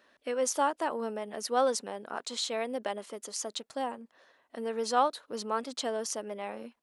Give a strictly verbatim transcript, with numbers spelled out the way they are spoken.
It was thought that women, as well as men, ought to share in the benefits of such a plan, and the result was Monticello Seminary.